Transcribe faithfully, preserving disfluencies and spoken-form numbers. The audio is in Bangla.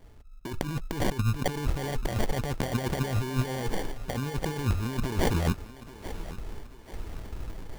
অতিরিক্ত সহ্য করে ফেলা টাকাটা কাদা কাদা হয়ে যাওয়ায় আমি একেবারে ভেঙে পড়েছিলাম।